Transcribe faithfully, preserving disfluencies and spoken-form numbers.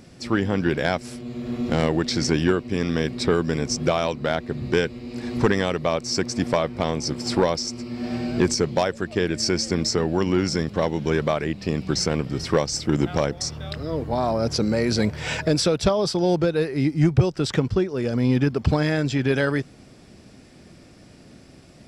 three hundred F, uh, which is a European-made turbine. It's dialed back a bit, putting out about sixty-five pounds of thrust. It's a bifurcated system, so we're losing probably about eighteen percent of the thrust through the pipes. Oh, wow, that's amazing. And so tell us a little bit, you, you built this completely. I mean, you did the plans, you did everything.